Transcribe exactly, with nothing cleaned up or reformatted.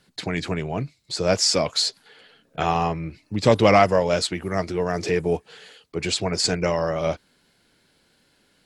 twenty twenty-one. So that sucks. Um, we talked about Ivar last week. We don't have to go around table, but just want to send our uh,